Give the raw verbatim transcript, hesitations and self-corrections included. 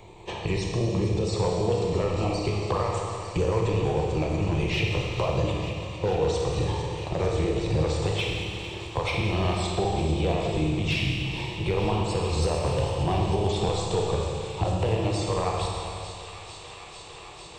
Республика свобод, гражданских прав и родин вот на гноящих падали. О Господи, разведь, расточи, пошли на нас огонь, яд и бичи, германцев с запада, монгол с востока, отдай нас в рабство.